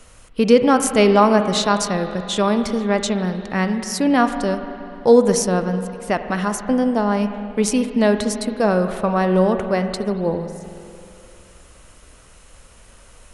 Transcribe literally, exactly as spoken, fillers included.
He did not stay long at the chateau, but joined his regiment, and, soon after, all the servants, except my husband and I, received notice to go, for my lord went to the wars.